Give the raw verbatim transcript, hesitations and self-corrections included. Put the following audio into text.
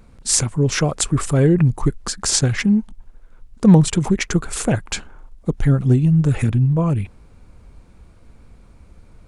Several shots were fired in quick succession, the most of which took effect, apparently in the head and body.